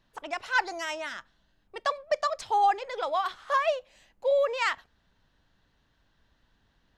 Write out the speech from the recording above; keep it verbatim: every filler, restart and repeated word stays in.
ศักยภาพยังไงอ่ะไม่ต้องไม่ต้องโชว์นิดนึงหรอว่าเฮ้ยกูเนี่ย